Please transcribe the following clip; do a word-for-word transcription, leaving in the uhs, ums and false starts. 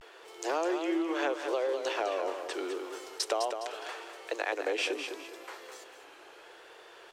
Now you have learned how to stop an animation.